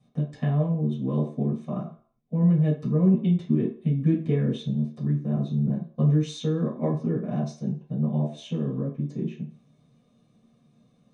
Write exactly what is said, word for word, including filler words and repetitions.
The town was well fortified. Ormond had thrown into it a good garrison of three thousand men, under Sir Arthur Aston, an officer of reputation.